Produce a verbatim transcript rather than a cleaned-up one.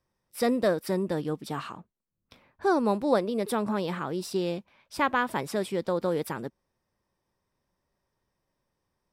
真的真的有比较好。荷尔蒙不稳定的状况也好一些，下巴反射区的痘痘也长得